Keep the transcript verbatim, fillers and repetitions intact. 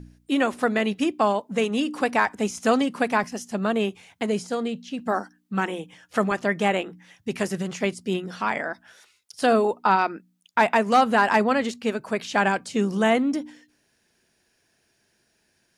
you know, for many people, they need quick, ac- they still need quick access to money, and they still need cheaper money from what they're getting because of interest rates being higher. So um, I, I love that. I want to just give a quick shout out to Lend